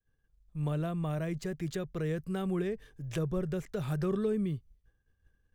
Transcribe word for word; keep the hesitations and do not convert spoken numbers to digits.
मला मारायच्या तिच्या प्रयत्नामुळे जबरदस्त हादरलोय मी.